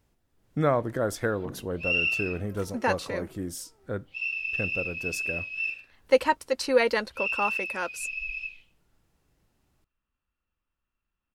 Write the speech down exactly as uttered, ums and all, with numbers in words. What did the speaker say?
No, the guy's hair looks way better, too, and he doesn't That's look true. like he's a pimp at a disco. They kept the two identical coffee cups.